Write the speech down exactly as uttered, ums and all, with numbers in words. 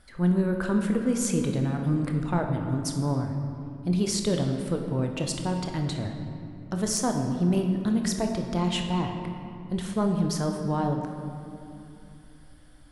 When we were comfortably seated in our own compartment once more, and he stood on the footboard just about to enter, of a sudden he made an unexpected dash back and flung himself wildly